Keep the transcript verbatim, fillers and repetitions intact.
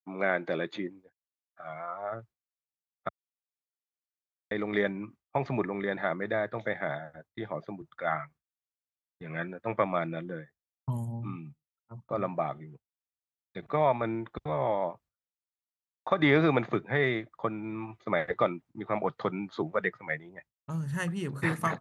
ทำงานแต่ละชิ้นหาในโรงเรียนห้องสมุดโรงเรียนหาไม่ได้ต้องไปหาที่หอสมุดกลางอย่างนั้นต้องประมาณนั้นเลยอ๋ออืมครับผก็มลำบากอยู่แต่ก็มันก็ข้อดีก็คือมันฝึกให้คนสมัยก่อนมีความอดทนสูงกว่าเด็กสมัยนี้ไง เออใช่พี่คือฟัง